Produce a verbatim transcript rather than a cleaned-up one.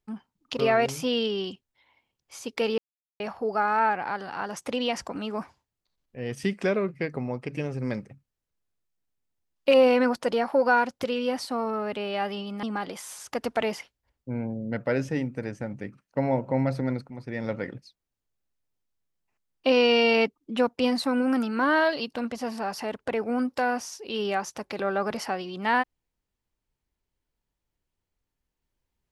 Mm, Quería ¿Todo ver bien? si, si quería jugar a, la- a las trivias conmigo. Eh, sí, claro, que como, ¿qué tienes en mente? Eh, me gustaría jugar trivias sobre adivinar animales. ¿Qué te parece? Mm, me parece interesante. ¿Cómo, cómo más o menos cómo serían las reglas? Eh, yo pienso en un animal y tú empiezas a hacer preguntas y hasta que lo logres adivinar.